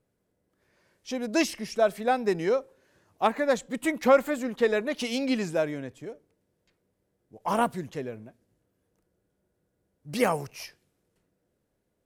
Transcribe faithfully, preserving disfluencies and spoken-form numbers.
Şimdi dış güçler filan deniyor. Arkadaş bütün Körfez ülkelerine, ki İngilizler yönetiyor, bu Arap ülkelerine bir avuç